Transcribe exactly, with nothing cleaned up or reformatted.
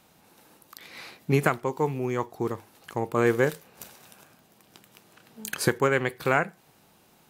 ni tampoco muy oscuro. Como podéis ver, se puede mezclar